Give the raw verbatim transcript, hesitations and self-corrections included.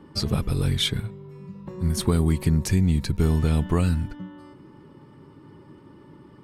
of Appalachia, and it's where we continue to build our brand.